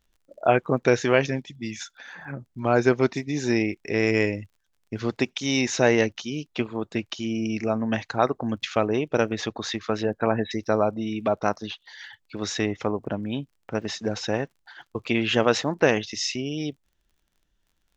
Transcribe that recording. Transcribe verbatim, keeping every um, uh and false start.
Acontece bastante disso. Mas eu vou te dizer, é, eu vou ter que sair aqui, que eu vou ter que ir lá no mercado, como eu te falei, para ver se eu consigo fazer aquela receita lá de batatas que você falou para mim, para ver se dá certo, porque já vai ser um teste. Se